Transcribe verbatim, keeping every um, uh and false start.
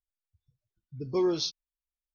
the boroughs